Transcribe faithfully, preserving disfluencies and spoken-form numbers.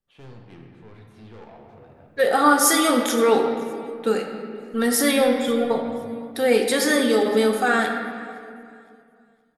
是用比如说是鸡肉熬出来的。对，然后是用猪肉，对，我们是用猪肉，对，就是油没有放